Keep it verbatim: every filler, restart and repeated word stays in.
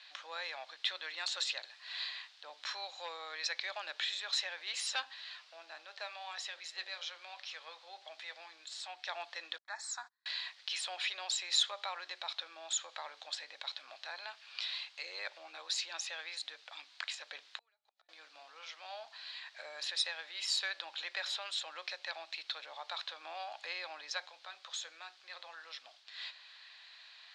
emploi et en rupture de lien social. Donc pour euh, les accueillir, on a plusieurs services. On a notamment un service d'hébergement qui regroupe environ une cent quarantaine de places qui sont financées soit par le département, soit par le conseil départemental. Et on a aussi un service de, un, qui s'appelle Pôle accompagnement logement. Euh, ce service, donc les personnes sont locataires en titre de leur appartement et on les accompagne pour se maintenir dans le logement.